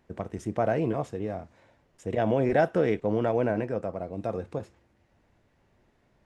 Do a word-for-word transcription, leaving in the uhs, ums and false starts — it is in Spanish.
de participar ahí, ¿no? Sería, sería muy grato y como una buena anécdota para contar después.